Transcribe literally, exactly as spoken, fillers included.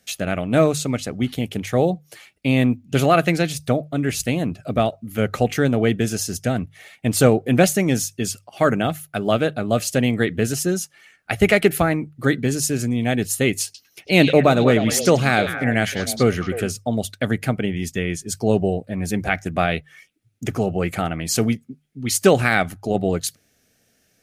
that I don't know, so much that we can't control. And there's a lot of things I just don't understand about the culture and the way business is done. And so investing is is hard enough. I love it. I love studying great businesses. I think I could find great businesses in the United States. And oh, by the way, we still have international exposure because almost every company these days is global and is impacted by the global economy. So we we still have global exposure.